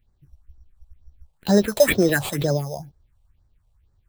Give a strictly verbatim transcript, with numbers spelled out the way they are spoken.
Ale to też nieraz się działało.